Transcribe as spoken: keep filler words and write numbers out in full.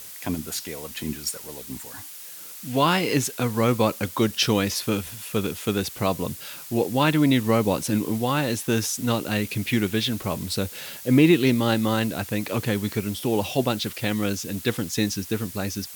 kind of the scale of changes that we're looking for. Why is a robot a good choice for for the, for this problem? Why do we need robots, and why is this not a computer vision problem? So immediately in my mind, I think, okay, we could install a whole bunch of cameras and different sensors, different places,